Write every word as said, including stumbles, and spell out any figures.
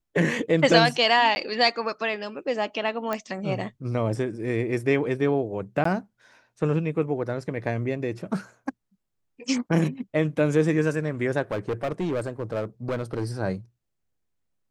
Pensaba Entonces, que era, o sea, como por el nombre pensaba que era como mm, extranjera. no, es, es, eh, es de, es de Bogotá. Son los únicos bogotanos que me caen bien, de hecho. Entonces ellos hacen envíos a cualquier parte y vas a encontrar buenos precios ahí.